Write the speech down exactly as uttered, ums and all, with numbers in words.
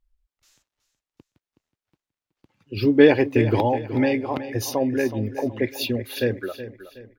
Joubert était grand, maigre et semblait d'une complexion faible.